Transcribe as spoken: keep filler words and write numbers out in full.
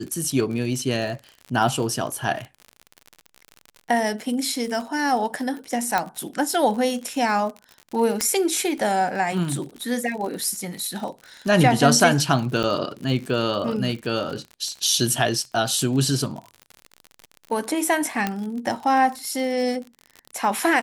自己有没有一些拿手小菜？呃，平时的话，我可能会比较少煮，但是我会挑我有兴趣的来煮，嗯，就是在我有时间的时候，那你比较就好像这，擅长的那个那嗯，个食食材是呃食物是什么？我最擅长的话就是炒饭。